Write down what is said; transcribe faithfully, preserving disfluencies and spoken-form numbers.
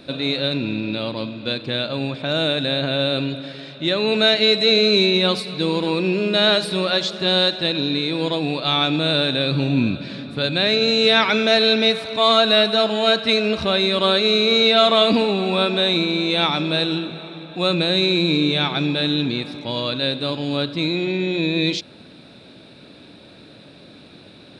بأن ربك أوحى لها يومئذ يصدر الناس أشتاتا ليروا أعمالهم فمن يعمل مثقال ذرة خيرا يره ومن يعمل ومن يعمل مثقال ذرة